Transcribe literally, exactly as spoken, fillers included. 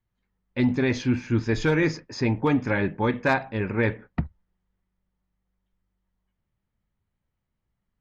Entre sus sucesores se encuentra el poeta el Rev.